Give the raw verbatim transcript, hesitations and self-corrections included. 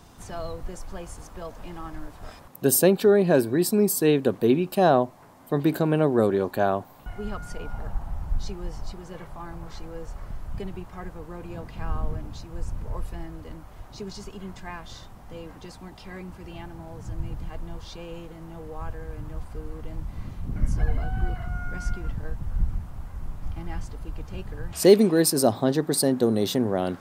So this place is built in honor of her. The sanctuary has recently saved a baby cow from becoming a rodeo cow. We helped save her. She was she was at a farm where she was going to be part of a rodeo cow, and she was orphaned, and she was just eating trash. They just weren't caring for the animals, and they had no shade and no water and no food, and, and so a group rescued her and asked if we could take her. Saving Grace is a one hundred percent donation run,